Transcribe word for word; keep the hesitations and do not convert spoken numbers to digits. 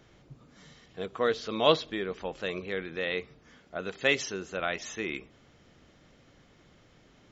And of course, the most beautiful thing here today are the faces that I see.